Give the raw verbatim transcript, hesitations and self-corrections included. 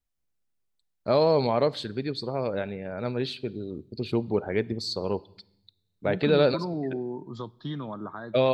اه ما اعرفش الفيديو بصراحه، يعني انا ماليش في الفوتوشوب والحاجات دي، بس استغربت بعد كده ممكن لا ناس. يكونوا ظابطينه ولا حاجة. اه